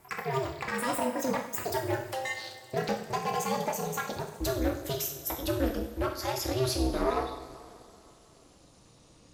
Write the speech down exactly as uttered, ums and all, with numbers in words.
Saya sering pusing dok, sakit jomblo. Dok, berat badan saya juga sering sakit dok. Jomblo, fix, sakit jomblo itu. Dok, saya serius ini dok.